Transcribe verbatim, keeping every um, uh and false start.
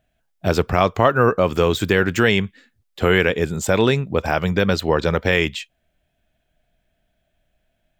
As a proud partner of those who dare to dream, Toyota isn't settling with having them as words on a page.